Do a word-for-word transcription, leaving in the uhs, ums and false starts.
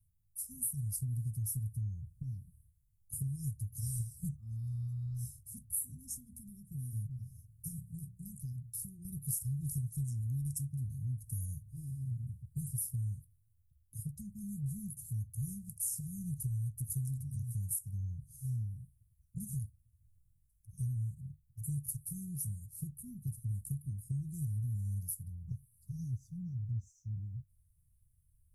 関西の喋り方をすると、はい、怖いとかあ普通に喋ってるだけで、はい、えな、なんか気を悪くしたみたいな感じで言われちゃうことが多くて、はいはいはい、なんかその言葉の文化がだいぶ違うのかなって感じるところだったんですけど、うん、なんかあの僕の勝手なイメージで福岡とかも結構方言あるようなんですけど、はい、そうなんですよ。